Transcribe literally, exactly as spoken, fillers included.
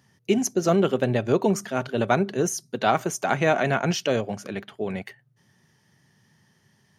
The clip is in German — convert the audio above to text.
Insbesondere wenn der Wirkungsgrad relevant ist, bedarf es daher einer Ansteuerungselektronik.